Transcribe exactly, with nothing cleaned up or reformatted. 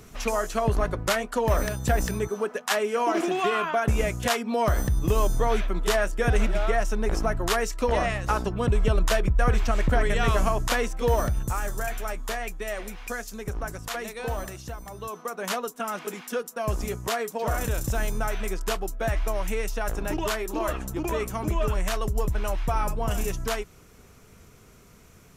Charge hoes like a Bancor. Chase a nigga with the A R. It's a dead body at Kmart. Lil' bro, he from Gas Gutter. He be gassing niggas like a race car. Out the window yelling baby thirties, trying to crack a nigga whole face gore. Iraq like Baghdad. We press niggas like a space bar. They shot my little brother hella times, but he took those. He a brave horse. Same night niggas double back on headshots in that Great Lord. Your big homie doing hella whooping on five one. He a straight